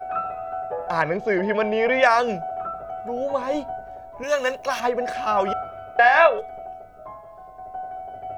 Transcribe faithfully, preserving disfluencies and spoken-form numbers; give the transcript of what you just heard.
อ่านหนังสือพิมพ์วันนี้หรือยังรู้ไหมเรื่องนั้นกลายเป็นข่าวแล้ว